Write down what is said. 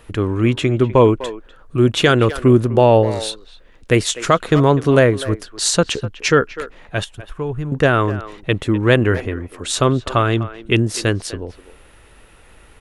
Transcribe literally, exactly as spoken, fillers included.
To reaching the boat, Luciano threw the balls. They struck him on the legs with such a jerk as to throw him down and to render him for some time insensible.